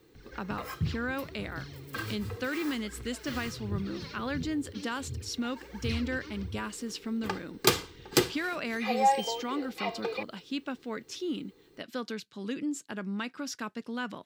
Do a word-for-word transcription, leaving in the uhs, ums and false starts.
about Puro Air. In thirty minutes, this device will remove allergens, dust, smoke, dander, and gases from the room. Puro Air uses a stronger filter called a HEPA fourteen that filters pollutants at a microscopic level,